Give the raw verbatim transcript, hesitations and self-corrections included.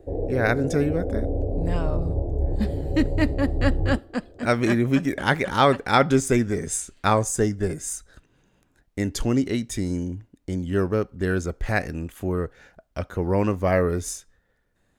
Yeah, I didn't tell you about that. No. I mean, if we can, I can. I'll. I'll just say this. I'll say this. In twenty eighteen, in Europe, there is a patent for a coronavirus